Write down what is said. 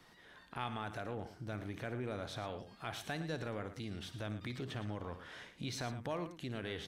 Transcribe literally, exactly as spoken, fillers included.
A Mataró, d'en Ricard Viladasau, Estany de Travertins, d'en Pitu Chamorro, i Sant Pol Quinoresc,